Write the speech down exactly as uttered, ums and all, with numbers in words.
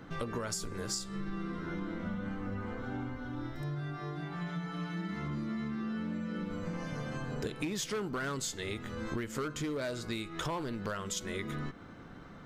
aggressiveness. The eastern brown snake, referred to as the common brown snake,